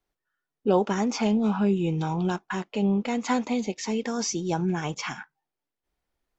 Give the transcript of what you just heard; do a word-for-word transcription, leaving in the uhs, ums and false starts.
老闆請我去元朗立柏徑間餐廳食西多士飲奶茶